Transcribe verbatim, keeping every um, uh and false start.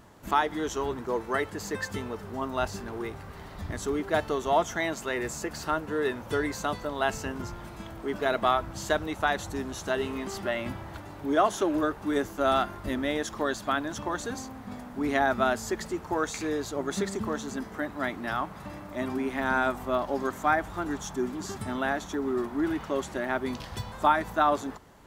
five years old and go right to sixteen with one lesson a week. And so we've got those all translated, six hundred thirty something lessons. We've got about seventy-five students studying in Spain. We also work with uh, Emmaus correspondence courses. We have uh, sixty courses, over sixty courses in print right now, and we have uh, over five hundred students. And last year we were really close to having five thousand